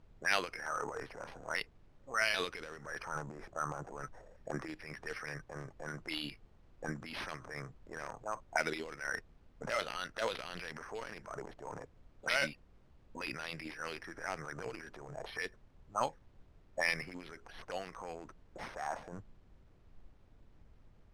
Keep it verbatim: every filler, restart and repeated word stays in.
Now look at how everybody's dressing, right? Right. Now look at everybody trying to be experimental and, and do things different and, and be and be something, you know, out of the ordinary. But that was on that was Andre before anybody was doing it. Like right. Late nineties, early two thousands, like nobody was doing that shit. No. And he was a stone cold assassin.